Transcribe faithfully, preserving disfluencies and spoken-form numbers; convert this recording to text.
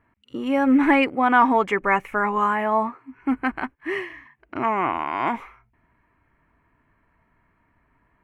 You might want to hold your breath for a while. Aww.